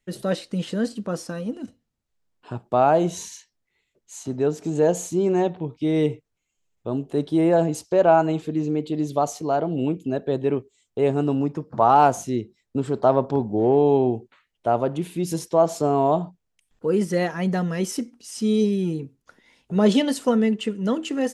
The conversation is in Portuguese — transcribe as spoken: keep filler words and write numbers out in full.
Mas tu acha que tem chance de passar ainda? Rapaz, se Deus quiser sim, né? Porque vamos ter que eh, esperar, né? Infelizmente eles vacilaram muito, né? Perderam errando muito passe, não chutava pro gol. Tava difícil a situação, ó. Pois é, ainda mais se, se... Imagina se o Flamengo tiv- não tivesse